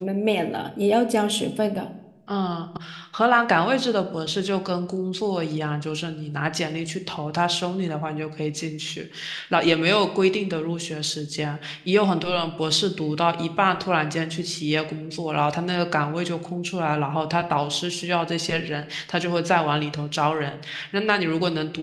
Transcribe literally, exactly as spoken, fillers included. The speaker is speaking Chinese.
们免了，也要交学费的。嗯，荷兰岗位制的博士就跟工作一样，就是你拿简历去投，他收你的话，你就可以进去，然后也没有规定的入学时间。也有很多人博士读到一半，突然间去企业工作，然后他那个岗位就空出来，然后他导师需要这些人，他就会再往里头招人。那那你如果能读